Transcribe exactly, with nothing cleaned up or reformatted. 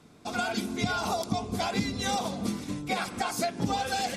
Habrá limpiado con cariño, que hasta se puede.